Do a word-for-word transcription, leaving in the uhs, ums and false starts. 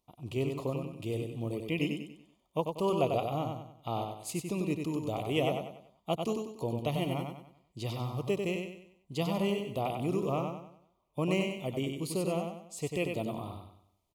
ᱜᱮᱞ ᱠᱷᱚᱱ ᱜᱮᱞ ᱢᱚᱬᱮ ᱴᱤᱲᱤᱡ ᱚᱠᱛᱚ ᱞᱟᱜᱟᱜᱼᱟ ᱟᱨ ᱥᱤᱛᱩᱝ ᱨᱤᱛᱩ ᱫᱟᱜ ᱨᱮᱭᱟᱜ ᱟᱹᱛᱩ ᱠᱚᱢ ᱛᱟᱦᱮᱱᱟ, ᱡᱟᱦᱟᱸ ᱦᱚᱛᱮᱛᱮ ᱡᱟᱦᱟᱸᱨᱮ ᱫᱟᱜ ᱧᱩᱨᱩᱜᱼᱟ ᱚᱱᱮ ᱟᱹᱰᱤ ᱩᱥᱟᱹᱨᱟ ᱥᱮᱴᱮᱨ ᱜᱟᱱᱚᱜᱼᱟ᱾